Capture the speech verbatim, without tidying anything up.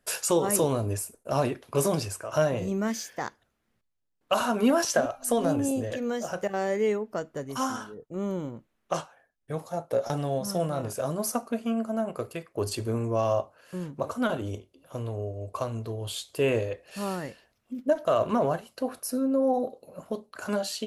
そう、はい。そうなんです。あ、ご存知ですか？は見い。ました。あ、見ましみた。そうなんです見に行きね。あ、ました。あれ良かったです。あ、うん。あ、よかった。あの、はいはい。そうなんです。あの作品がなんか結構自分は、うん。まあ、かなり、あの、感動して、はい。なんか、まあ割と普通のほ話